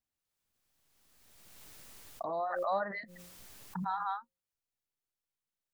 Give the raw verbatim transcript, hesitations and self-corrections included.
और और जैसे हाँ हाँ